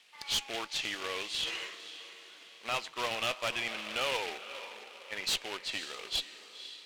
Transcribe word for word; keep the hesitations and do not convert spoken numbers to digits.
sports heroes. When I was growing up, I didn't even know any sports heroes.